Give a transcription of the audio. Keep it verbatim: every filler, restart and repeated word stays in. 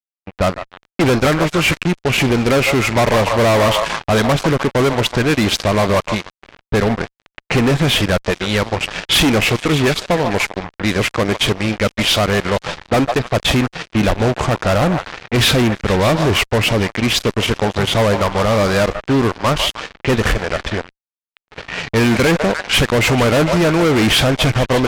Y vendrán nuestros equipos y vendrán sus barras bravas, además de lo que podemos tener instalado aquí. Pero hombre, ¿qué necesidad teníamos si nosotros ya estábamos cumplidos con Echeminga, Pisarello, Dante Fachin y la monja Carán, esa improbable esposa de Cristo que se confesaba enamorada de Artur Mas? ¡Qué degeneración! El reto se consumará el día nueve y Sánchez ha prometido